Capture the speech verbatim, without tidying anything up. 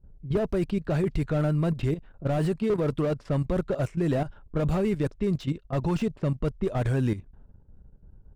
यापैकी काही ठिकाणांमध्ये राजकीय वर्तुळात संपर्क असलेल्या प्रभावी व्यक्तींची अघोषित संपत्ती आढळली.